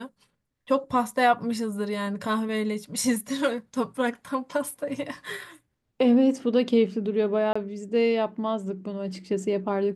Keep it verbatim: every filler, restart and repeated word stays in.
Çok pasta yapmışızdır yani kahveyle içmişizdir o topraktan pastayı. Evet, bu da keyifli duruyor bayağı. Biz de yapmazdık bunu açıkçası, yapardık